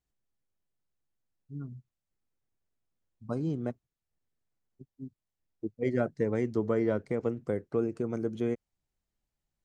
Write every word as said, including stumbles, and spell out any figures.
हम्म, भाई मैं दुबई जाते हैं भाई, दुबई जाके अपन पेट्रोल के मतलब जो